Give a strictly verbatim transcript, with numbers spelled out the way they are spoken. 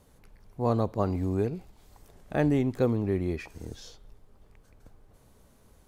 one upon U L and the incoming radiation is